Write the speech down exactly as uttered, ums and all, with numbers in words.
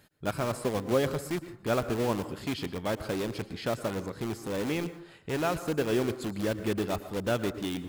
לאחר עשור רגוע יחסית, גל הטרור הנוכחי שגבה את חייהם של תשעה עשר אזרחים ישראלים, העלה על סדר היום את סוגיית גדר ההפרדה ואת יעילותה.